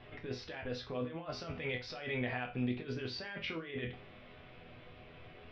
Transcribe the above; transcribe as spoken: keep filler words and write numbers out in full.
the status quo. They want something exciting to happen because they're saturated